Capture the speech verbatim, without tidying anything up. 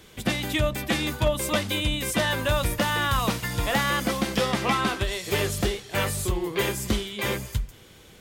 Vždyť od tý poslední jsem dostal ránu do hlavy. Hvězdy a souhvězdí